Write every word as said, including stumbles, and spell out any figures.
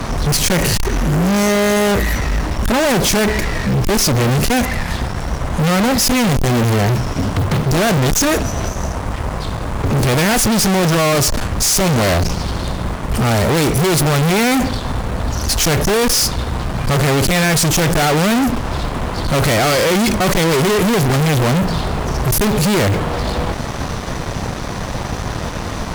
Let's check. Uh, I want to check this again. You can't. No, I don't see anything in here. Did I miss it? Okay, there has to be some more drawers somewhere. Alright, wait, here's one here. Let's check this. Okay, we can't actually check that one. Okay, alright, okay, wait, here, here's one, here's one. I think here.